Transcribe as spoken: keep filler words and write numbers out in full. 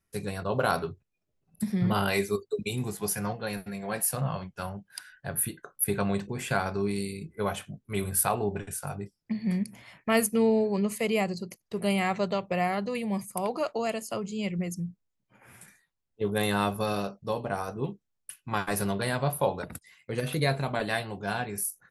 você ganha dobrado. Uhum. Mas os domingos você não ganha nenhum adicional. Então, é, fica, fica muito puxado e eu acho meio insalubre, sabe? Uhum. Mas no, no feriado, tu, tu ganhava dobrado e uma folga ou era só o dinheiro mesmo? Eu ganhava dobrado, mas eu não ganhava folga. Eu já cheguei a trabalhar em lugares